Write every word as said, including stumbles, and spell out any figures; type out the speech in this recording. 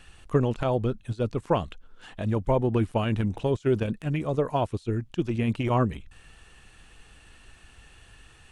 Colonel Talbot is at the front, and you'll probably find him closer than any other officer to the Yankee Army.